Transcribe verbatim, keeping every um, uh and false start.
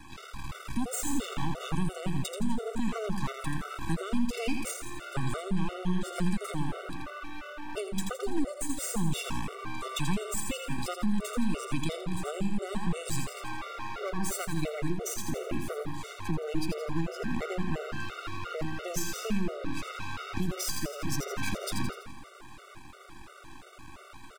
Let's see how it is internal helicopter within takes from nine miles from the ground. In twenty minutes of sunshine, the giant speakers on the trees began playing their music. One Sunday in the spring for waiting reason, I don't know. But this huge, inexpensive